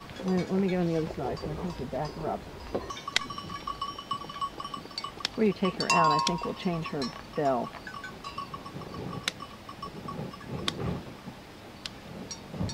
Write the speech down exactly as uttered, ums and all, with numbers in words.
Let me get on the other side so I think we back her up. Before you take her out, I think we'll change her bell.